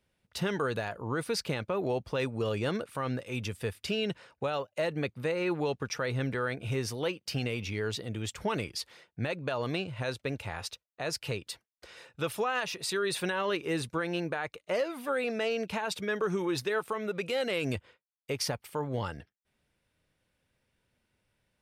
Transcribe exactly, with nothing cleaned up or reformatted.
Timber that Rufus Campa will play William from the age of fifteen, while Ed McVeigh will portray him during his late teenage years into his twenties. Meg Bellamy has been cast as Kate. The Flash series finale is bringing back every main cast member who was there from the beginning, except for one.